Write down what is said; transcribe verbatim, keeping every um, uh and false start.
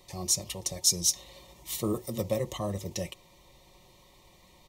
in Central Texas for the better part of a decade.